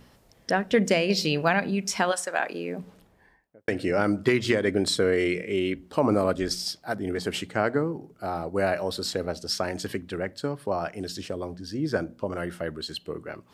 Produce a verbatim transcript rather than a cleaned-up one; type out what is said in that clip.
Doctor Deji, why don't you tell us about you? Thank you. I'm Deji Adegunsoye, a pulmonologist at the University of Chicago, uh, where I also serve as the scientific director for our interstitial lung disease and pulmonary fibrosis program.